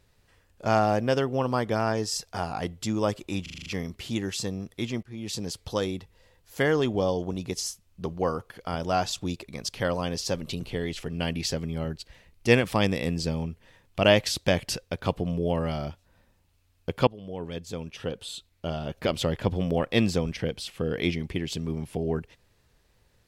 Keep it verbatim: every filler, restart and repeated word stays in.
Uh, another one of my guys, uh, I do like Adrian Peterson. Adrian Peterson has played fairly well when he gets the work. Uh, last week against Carolina, seventeen carries for ninety-seven yards. Didn't find the end zone, but I expect a couple more, uh, a couple more red zone trips. Uh, I'm sorry, a couple more end zone trips for Adrian Peterson moving forward.